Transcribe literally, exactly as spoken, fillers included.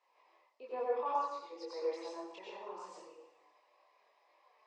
if ever prostitutes greater sense of generosity.